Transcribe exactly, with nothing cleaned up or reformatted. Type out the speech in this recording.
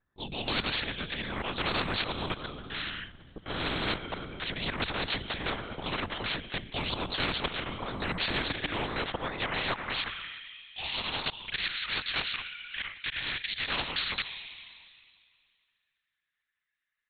Olayı da şeyde değil, Adana'da nişanlılık. iki bin yirmisine çıktı ya. Onları poşetlik buzlatıyoruz, atıyorum. Annem bir şey iyi olmuyor falan, yemeği yapmış. Değil, su yatıyorsun. Yeni almışsın.